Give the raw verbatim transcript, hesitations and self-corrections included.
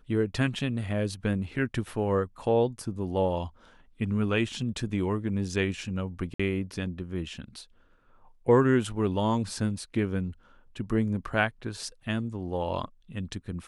Your attention has been heretofore called to the law in relation to the organization of brigades and divisions. Orders were long since given to bring the practice and the law into conformity.